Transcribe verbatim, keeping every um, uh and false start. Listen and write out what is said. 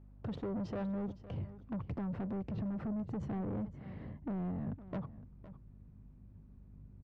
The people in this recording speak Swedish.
porslinskeramik och de fabriker som har funnits i Sverige. Eh, och